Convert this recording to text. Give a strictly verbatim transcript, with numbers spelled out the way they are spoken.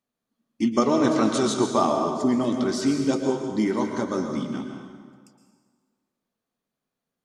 Il barone Francesco Paolo fu inoltre sindaco di Roccavaldina.